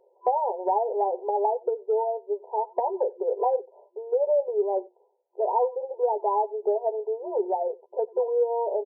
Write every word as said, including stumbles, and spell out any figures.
song, right? Like, my life is yours, just have fun with it. Like, literally, like, like I would literally be like, guys, just go ahead and do you. Like, take the wheel and